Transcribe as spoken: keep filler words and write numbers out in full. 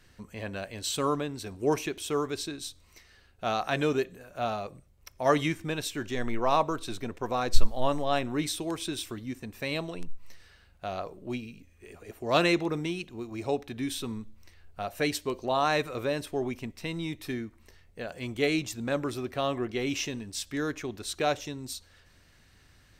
and, uh, and sermons and worship services. Uh, I know that uh, our youth minister, Jeremy Roberts, is going to provide some online resources for youth and family. Uh, we, if we're unable to meet, we, we hope to do some uh, Facebook Live events where we continue to uh, engage the members of the congregation in spiritual discussions.